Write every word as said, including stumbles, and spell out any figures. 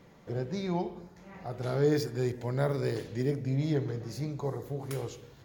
operativo a través de disponer de DirecTV en veinticinco refugios